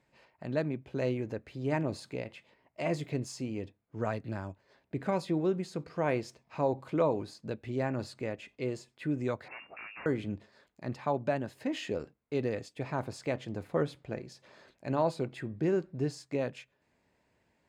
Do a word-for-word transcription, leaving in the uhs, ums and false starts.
And let me play you the piano sketch as you can see it right now, because you will be surprised how close the piano sketch is to the orchestral version and how beneficial it is to have a sketch in the first place, and also to build this sketch